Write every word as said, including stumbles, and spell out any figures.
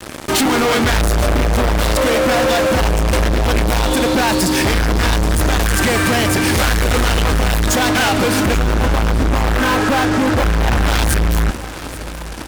Humanoid masses, straight bad like plastic. Everybody bow to the bastards. Bastards get planted. Back to the line of my try apples. Not back to the